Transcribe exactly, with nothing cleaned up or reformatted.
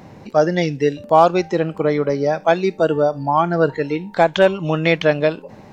பதினைந்தில் பார்வை திறன் குறையுடைய பள்ளி பருவ மாணவர்களின் கற்றல் முன்னேற்றங்கள்